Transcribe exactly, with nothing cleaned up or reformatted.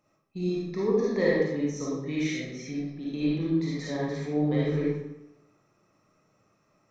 He told that with some patience he'd be able to transform everything.